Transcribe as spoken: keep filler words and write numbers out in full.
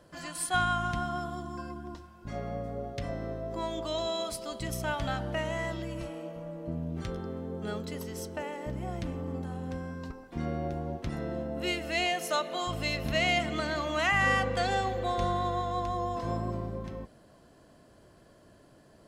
De sol, com gosto de sal na pele, não desespere ainda. Viver só por viver não é tão bom.